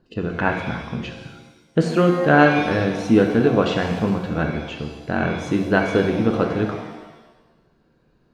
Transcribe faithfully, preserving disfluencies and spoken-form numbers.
که به قتل محکوم شدن. استرود در سیاتل واشنگتن متولد شد. در سیزده سالگی به خاطر